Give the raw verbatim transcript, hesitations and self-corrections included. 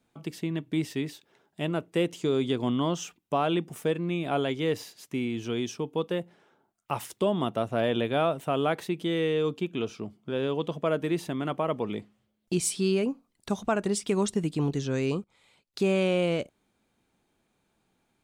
ανάπτυξη είναι επίσης ένα τέτοιο γεγονός πάλι που φέρνει αλλαγές στη ζωή σου, οπότε αυτόματα θα έλεγα θα αλλάξει και ο κύκλος σου. Δηλαδή εγώ το έχω παρατηρήσει σε μένα πάρα πολύ. Ισχύει, το έχω παρατηρήσει και εγώ στη δική μου τη ζωή και